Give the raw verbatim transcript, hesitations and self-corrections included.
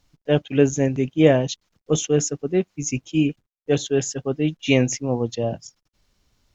در طول زندگی‌اش با سوء استفاده فیزیکی یا سوء استفاده جنسی مواجه است.